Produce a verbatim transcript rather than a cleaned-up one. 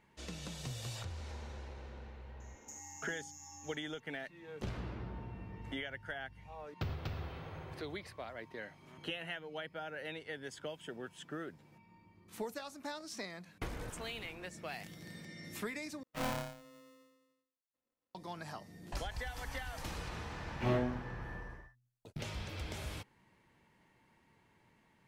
Chris, what are you looking at? You got a crack. Oh, it's a weak spot right there. Can't have it wipe out any of the sculpture. We're screwed. four thousand pounds of sand. It's leaning this way. Three days a all going to hell. Watch out, watch out.